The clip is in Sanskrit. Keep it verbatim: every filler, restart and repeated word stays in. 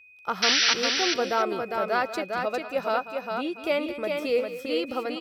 अहम् एकं वदामि, कदाचित् भवत्यः वीकेण्ड् मध्ये फ्री भवन्तः